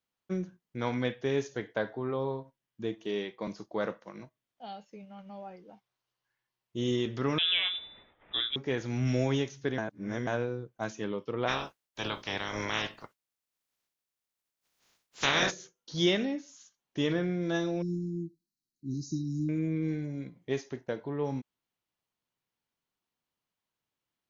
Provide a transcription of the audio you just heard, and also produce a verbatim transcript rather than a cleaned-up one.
no mete espectáculo de que con su cuerpo, ¿no? Ah, sí, no, no baila. Y Bruno, que es muy experimental hacia el otro lado de lo que era Michael. ¿Sabes quiénes tienen un, un espectáculo